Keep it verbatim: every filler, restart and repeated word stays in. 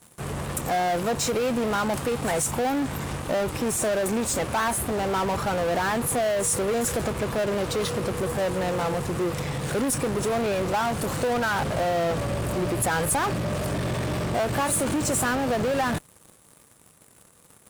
V čredi imamo petnajst konj, ki so različne pastne, imamo hanoverance, slovenske toplokrvne, češke toplokrvne, imamo tudi ruske budžonije in dva avtohtona lipicanca. Kar se tiče samega dela